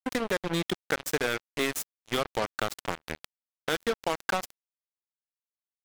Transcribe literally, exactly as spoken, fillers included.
thing that you need to consider is your podcast content. Now, if your podcast